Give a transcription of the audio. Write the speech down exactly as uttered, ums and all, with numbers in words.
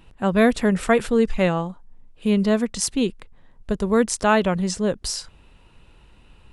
Albert turned frightfully pale. He endeavoured to speak, but the words died on his lips.